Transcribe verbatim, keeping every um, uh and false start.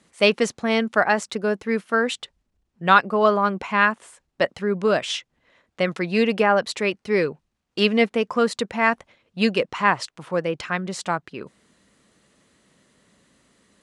Safest plan for us to go through first? Not go along paths, but through bush. Then for you to gallop straight through. Even if they close to path, you get past before they time to stop you.